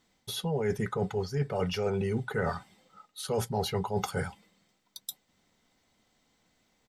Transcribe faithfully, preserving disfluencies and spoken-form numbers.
La chanson a été composée par John Lee Hooker, sauf mention contraire.